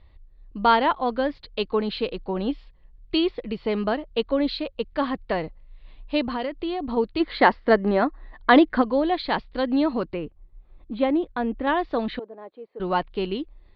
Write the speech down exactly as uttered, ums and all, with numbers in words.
बारा ऑगस्ट एकोणीसशे एकोणीस, तीस डिसेंबर एकोणीसशे एक्काहत्तर हे भारतीय भौतिकशास्त्रज्ञ आणि खगोलशास्त्रज्ञ होते, ज्यांनी अंतराळ संशोधनाची सुरुवात केली